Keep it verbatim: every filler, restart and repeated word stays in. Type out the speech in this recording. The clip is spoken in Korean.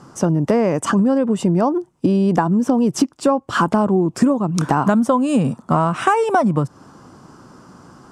있었는데 장면을 보시면 이 남성이 직접 바다로 들어갑니다. 남성이 하의만 입었